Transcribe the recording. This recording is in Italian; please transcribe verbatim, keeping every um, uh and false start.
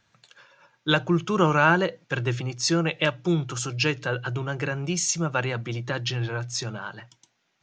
La cultura orale, per definizione, è appunto soggetta ad una grandissima variabilità generazionale.